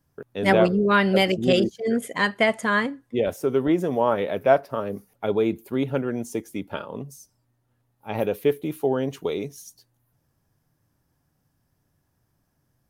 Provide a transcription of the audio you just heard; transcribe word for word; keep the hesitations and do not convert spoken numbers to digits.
And now, that, were you on medications really at that time? Yeah. So the reason why at that time I weighed three hundred sixty pounds. I had a fifty-four inch waist.